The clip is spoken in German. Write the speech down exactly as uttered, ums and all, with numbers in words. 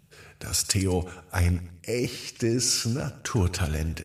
dass Theo ein echtes Naturtalent